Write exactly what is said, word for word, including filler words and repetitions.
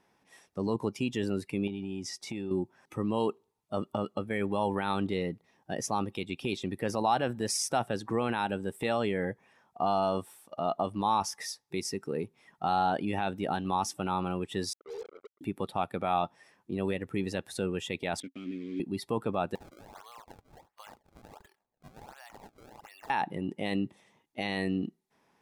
the local teachers in those communities to promote a, a, a very well-rounded uh, Islamic education, because a lot of this stuff has grown out of the failure of uh, of mosques, basically. Uh, you have the unmosque phenomenon, which is people talk about, you know, we had a previous episode with Sheikh Yasser. We, we spoke about that. And, and, and